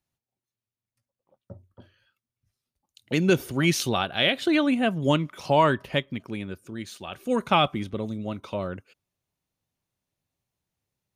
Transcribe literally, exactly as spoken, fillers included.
In the three slot, I actually only have one card technically in the three slot. Four copies, but only one card.